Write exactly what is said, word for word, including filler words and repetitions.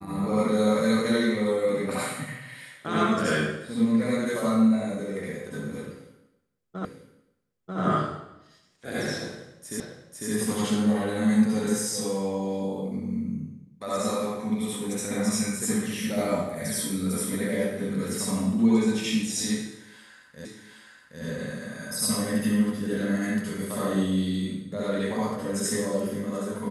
guarda, ero, ero io che volevo arrivare. Ah, ok. Sono un grande fan delle kettlebell. Ah, ah. Eh, sì, sì, sto facendo un allenamento adesso mh, basato appunto sull'estrema sen- semplicità e sul- sulle kettlebell. Sono due esercizi, eh, sono venti minuti di allenamento che fai dalle quattro alle sei volte in base